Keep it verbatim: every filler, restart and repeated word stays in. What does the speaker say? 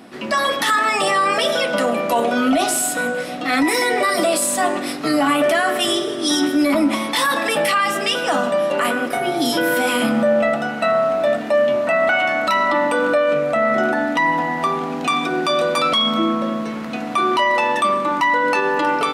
Don't come near me, don't go missing. I'm in the listen, light of evening. Help me cause me up, I'm grieving.